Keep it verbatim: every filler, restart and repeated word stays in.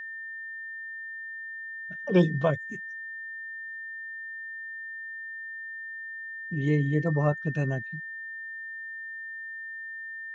अरे भाई, ये ये तो बहुत खतरनाक है।